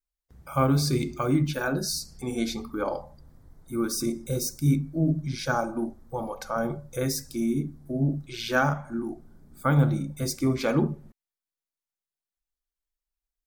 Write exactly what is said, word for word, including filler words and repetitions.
How to say, are you jealous in Haitian Creole? You will say, est-ce que ou jaloux? One more time, est-ce que ou jaloux? Finally, est-ce que ou jaloux?